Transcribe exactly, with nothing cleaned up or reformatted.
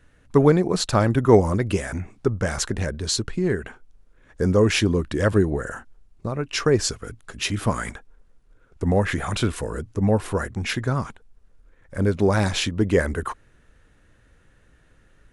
But when it was time to go on again, the basket had disappeared, and though she looked everywhere, not a trace of it could she find. The more she hunted for it, the more frightened she got, and at last she began to cry.